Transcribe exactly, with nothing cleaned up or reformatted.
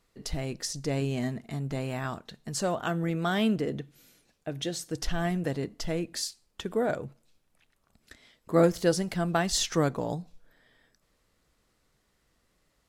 it takes day in and day out. And so I'm reminded of just the time that it takes to grow. Growth doesn't come by struggle.